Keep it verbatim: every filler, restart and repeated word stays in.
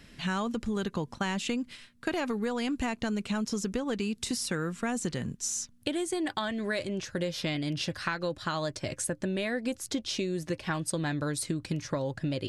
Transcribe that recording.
how the political clashing could have a real impact on the council's ability to serve residents. It is an unwritten tradition in Chicago politics that the mayor gets to choose the council members who control committees.